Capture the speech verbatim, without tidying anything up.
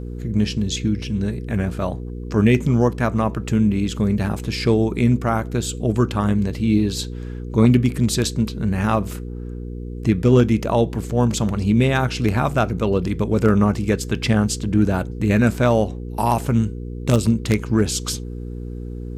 recognition is huge in the N F L. For Nathan Rourke to have an opportunity, he's going to have to show in practice over time that he is going to be consistent and have the ability to outperform someone. He may actually have that ability, but whether or not he gets the chance to do that, the N F L often doesn't take risks.